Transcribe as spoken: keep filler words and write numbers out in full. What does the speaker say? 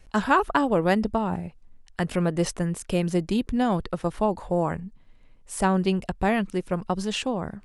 A half hour went by, and from a distance came the deep note of a fog-horn, sounding apparently from up the shore.